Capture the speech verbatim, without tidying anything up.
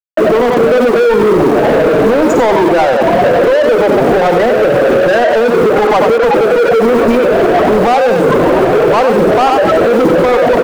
Então, nós podemos reunir num só lugar todas essas ferramentas, né, antes de combater, nós precisamos que em vários, vários espaços,